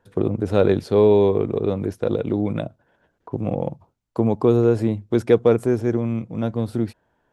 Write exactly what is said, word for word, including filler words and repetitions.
por dónde sale el sol o dónde está la luna, como, como cosas así. Pues que aparte de ser un- una construcción